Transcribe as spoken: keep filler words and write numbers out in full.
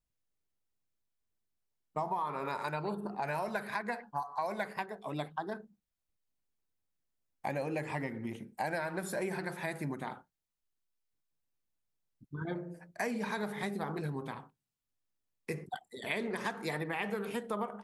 طبعا انا انا بص، انا اقول لك حاجه اقول لك حاجه اقول لك حاجه انا اقول لك حاجه كبيره. انا عن نفسي اي حاجه في حياتي متعه. فاهم؟ اي حاجه في حياتي بعملها متعه. الت- علم حتى يعني بعيدا عن حته بره،